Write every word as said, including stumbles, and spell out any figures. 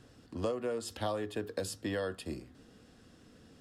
Low-dose palliative S B R T.